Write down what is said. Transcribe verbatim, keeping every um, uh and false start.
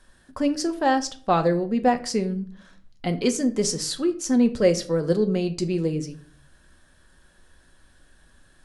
Cling so fast, father will be back soon. And isn't this a sweet sunny place for a little maid to be lazy?